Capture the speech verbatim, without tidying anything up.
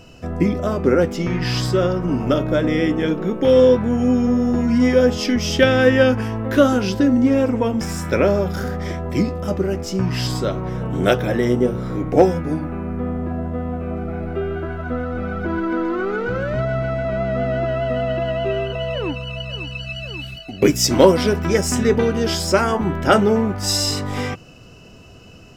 Ты обратишься на коленях к Богу, и, ощущая каждым нервом страх, ты обратишься на коленях к Богу. Быть может, если будешь сам тонуть